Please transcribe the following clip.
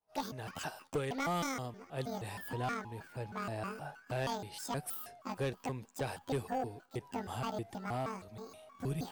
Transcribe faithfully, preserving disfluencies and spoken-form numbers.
तो इमाम अलैहिस्सलाम ने फरमाया, ऐ शख्स, अगर तुम चाहते हो कि तुम्हारे दिमाग में बुरी